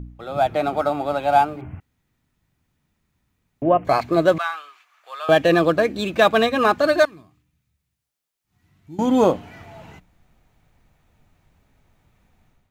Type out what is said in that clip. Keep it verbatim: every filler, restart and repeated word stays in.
පොළොව වැටෙනකොට මොකද කරන්නේ? ඌවා ප්‍රශ්නද බං? පොළොව වැටෙනකොට කිරි කපන එක නතර කරනවා. ඌරුව